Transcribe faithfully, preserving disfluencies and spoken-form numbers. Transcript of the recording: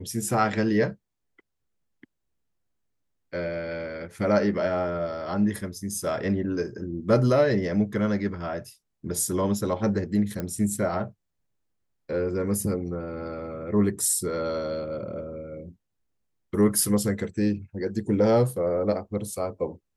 خمسين ساعة غالية. آه فلا يبقى عندي خمسين ساعة، يعني ال- البدلة يعني ممكن أنا أجيبها عادي، بس لو مثلا لو حد هيديني خمسين ساعة، آه زي مثلا آه رولكس، آه رولكس مثلا، كارتيه، الحاجات دي كلها، فلا هختار الساعات طبعا.